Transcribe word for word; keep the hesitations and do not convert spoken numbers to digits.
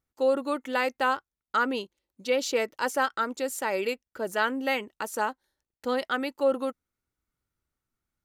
कोरगूट लायता आमी जें शेत आसा आमचे सायडीक खजान लँड आसा थंय आमी कोरगूट